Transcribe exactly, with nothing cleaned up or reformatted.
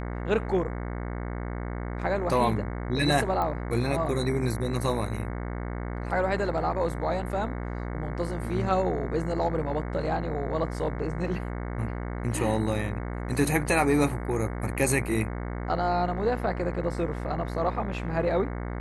غير الكوره، الحاجه الوحيده طبعا اللي لسه كلنا بلعبها. كلنا الكوره اه دي بالنسبه لنا طبعا يعني. الحاجه الوحيده اللي بلعبها اسبوعيا، فاهم، ومنتظم فيها، مم. وباذن الله عمري ما ابطل يعني، ولا اتصاب باذن الله. ان شاء الله يعني. انت بتحب تلعب ايه بقى في الكوره؟ مركزك ايه؟ انا انا مدافع كده كده صرف، انا بصراحه مش مهاري قوي.